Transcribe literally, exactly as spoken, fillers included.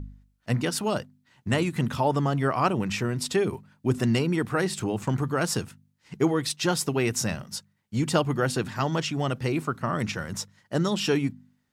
And guess what? Now you can call them on your auto insurance too with the Name Your Price tool from Progressive. It works just the way it sounds. You tell Progressive how much you want to pay for car insurance, and they'll show you